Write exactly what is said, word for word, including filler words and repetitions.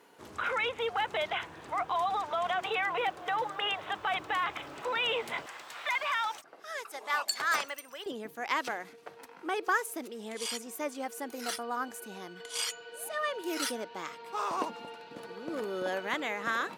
Crazy weapon! We're all alone out here and we have no means to fight back. Please, send help! Oh, it's about time. I've been waiting here forever. My boss sent me here because he says you have something that belongs to him. So I'm here to get it back. Oh. Ooh, a runner, huh?